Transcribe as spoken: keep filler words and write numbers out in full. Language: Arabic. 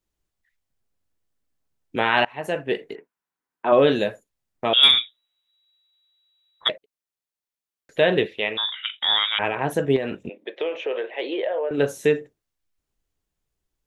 ما على حسب. اقول لك مختلف يعني، على حسب هي بتنشر الحقيقة ولا الصدق.